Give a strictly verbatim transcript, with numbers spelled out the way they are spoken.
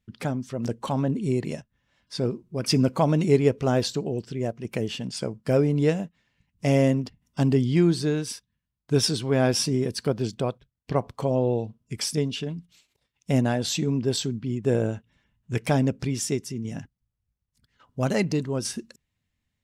would come from the common area. So what's in the common area applies to all three applications. So go in here, and under users, this is where I see it's got this dot propcall extension, and I assume this would be the, the kind of presets in here. What I did was